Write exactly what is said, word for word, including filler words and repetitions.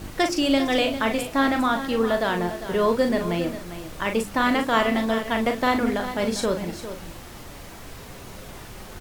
ശീലങ്ങളെ അടിസ്ഥാനമാക്കിയുള്ളതാണ് രോഗനിർണയം, അടിസ്ഥാന കാരണങ്ങൾ കണ്ടെത്താനുള്ള പരിശോധന.